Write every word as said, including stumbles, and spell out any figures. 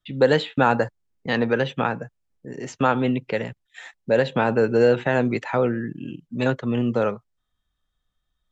بلاش مع ده، يعني بلاش مع ده. اسمع مني الكلام. بلاش مع ده، ده, ده فعلا بيتحول مية وتمانين درجة.